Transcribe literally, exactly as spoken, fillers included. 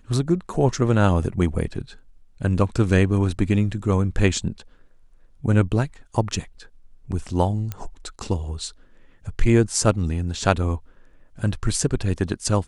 It was a good quarter of an hour that we waited, and Doctor Weber was beginning to grow impatient, when a black object, with long hooked claws, appeared suddenly in the shadow, and precipitated itself